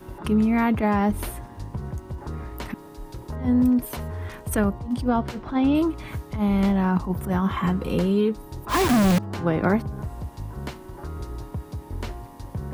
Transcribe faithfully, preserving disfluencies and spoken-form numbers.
Give me your address. So thank you all for playing, and uh, hopefully I'll have a five minute giveaway or